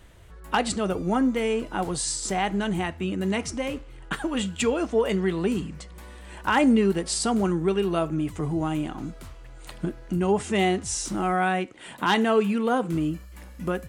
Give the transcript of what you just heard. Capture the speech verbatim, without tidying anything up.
I just know that one day I was sad and unhappy, and the next day I was joyful and relieved. I knew that someone really loved me for who I am. No offense, all right? I know you love me, but